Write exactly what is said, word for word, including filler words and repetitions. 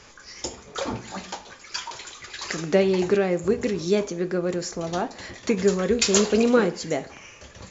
Когда я играю в игры, я тебе говорю слова, ты говорю, я не понимаю тебя.